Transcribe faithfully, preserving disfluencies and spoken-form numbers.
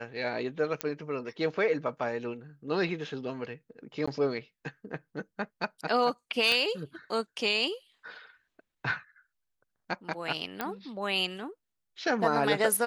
Ya, yo te respondí tu pregunta. ¿Quién fue el papá de Luna? No me dijiste el nombre. ¿Quién fue, güey? Ok, ok. Bueno, bueno. O sea, no me Chamala, hagas